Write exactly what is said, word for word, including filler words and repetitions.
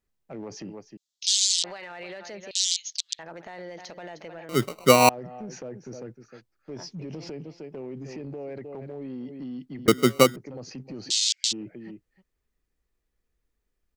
Algo así, algo así. Bueno, Bariloche es la capital del chocolate para nosotros. Exacto, exacto, exacto, exacto. Pues yo no sé, no sé, te voy diciendo a ver cómo y, y, y qué más sitios y, y